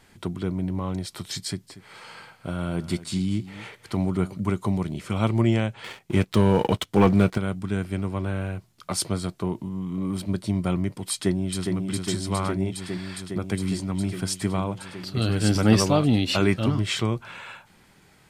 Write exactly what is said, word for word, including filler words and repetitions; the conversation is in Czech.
To bude minimálně sto třicet dětí, k tomu bude komorní filharmonie. Je to odpoledne, které bude věnované a jsme za to, jsme tím velmi poctění, že jsme byli přizváni na tak významný festival. To je jeden z nejslavnějších. Elitu Myšl.